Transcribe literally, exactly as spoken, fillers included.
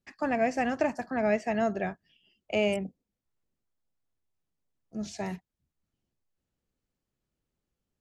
estás con la cabeza en otra, estás con la cabeza en otra. Eh, no sé.